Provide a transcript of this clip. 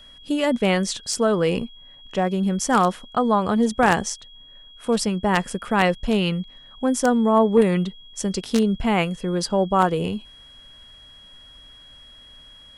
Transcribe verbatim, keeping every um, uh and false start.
He advanced slowly, dragging himself along on his breast, forcing back the cry of pain when some raw wound sent a keen pang through his whole body.